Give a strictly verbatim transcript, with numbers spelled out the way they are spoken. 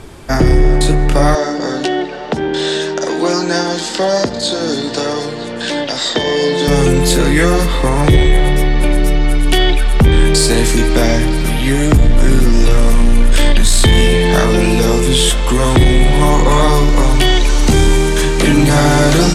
apart, I will not falter though I hold on till you're home, safely back where you belong, and see how our love has grown. Oh, oh, oh. You're not alone.